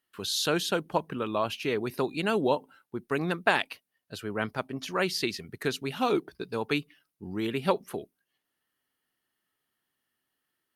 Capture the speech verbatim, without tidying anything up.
was so, so popular last year, we thought, you know what, we bring them back as we ramp up into race season because we hope that they'll be really helpful.